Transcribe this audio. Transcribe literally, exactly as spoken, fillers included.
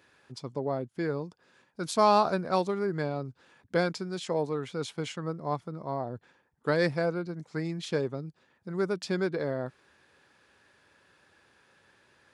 of the wide field, and saw an elderly man, bent in the shoulders as fishermen often are, grey-headed and clean-shaven, and with a timid air.